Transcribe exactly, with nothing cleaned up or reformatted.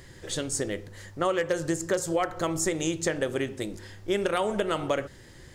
in it. Now let us discuss what comes in each and everything. In round number